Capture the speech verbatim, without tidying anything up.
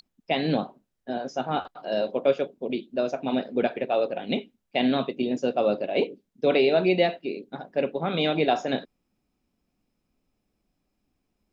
Canva සහ Photoshop පොඩි දවසක් මම ගොඩක් විතර කවර් කරන්නේ Canva පිටින්ස කවර් කරයි. ඒතකොට ඒ වගේ දෙයක් කරපුවාම මේ වගේ ලස්සන